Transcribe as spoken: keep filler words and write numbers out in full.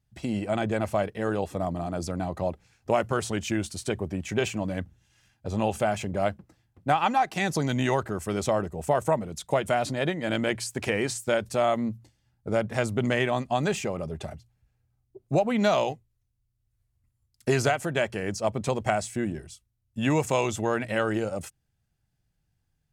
P, unidentified aerial phenomenon, as they're now called, though I personally choose to stick with the traditional name as an old-fashioned guy. Now, I'm not canceling the New Yorker for this article. Far from it. It's quite fascinating, and it makes the case that um, that has been made on, on this show at other times. What we know is that for decades, up until the past few years, U F Os were an area of